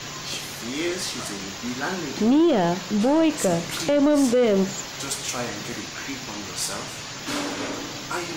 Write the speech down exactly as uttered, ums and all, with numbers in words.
Yes, she's a big landlady. Mia, Boyka, Emam Dance. Just try and get a grip on yourself. And you